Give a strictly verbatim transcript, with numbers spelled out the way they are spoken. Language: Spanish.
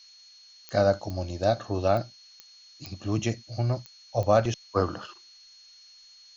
Cada comunidad rural incluye uno o varios pueblos.